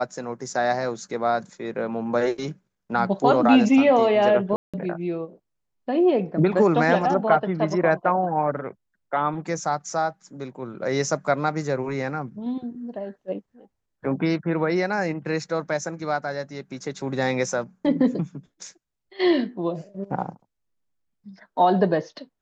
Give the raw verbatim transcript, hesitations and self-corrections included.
से नोटिस आया है, उसके बाद फिर मुंबई, नागपुर बहुत और बिजी राजस्थान हो तीन यार, जगह बहुत फोन गया। बिजी हो। सही है, एकदम बिल्कुल, बेस्ट ऑफ मैं लगा, मतलब बहुत काफी अच्छा बिजी परफॉर्म रहता करा। हूँ, और काम के साथ साथ बिल्कुल ये सब करना भी जरूरी है ना, हम्म, राइट राइट क्योंकि फिर वही है ना, इंटरेस्ट और पैशन की बात आ जाती है, पीछे छूट जाएंगे सब। राइट। वो है। हाँ, ऑल द बेस्ट।